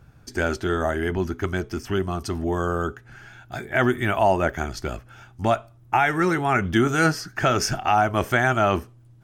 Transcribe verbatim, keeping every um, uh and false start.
tester? Are you able to commit to three months of work? Every, you know, all that kind of stuff. But I really want to do this because I'm a fan of